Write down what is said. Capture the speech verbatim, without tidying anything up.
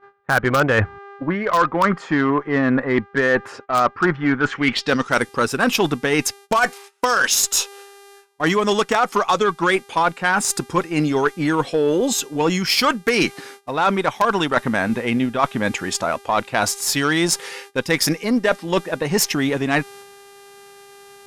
Happy Monday. We are going to, in a bit, uh, preview this week's Democratic presidential debates. But first, are you on the lookout for other great podcasts to put in your ear holes? Well, you should be. Allow me to heartily recommend a new documentary-style podcast series that takes an in-depth look at the history of the United States.